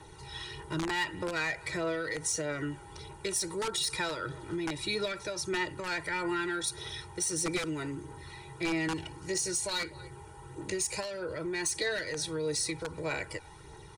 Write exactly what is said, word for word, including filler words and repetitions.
a matte black color. It's um it's a gorgeous color. I mean, if you like those matte black eyeliners, this is a good one. And this is like, this color of mascara is really super black.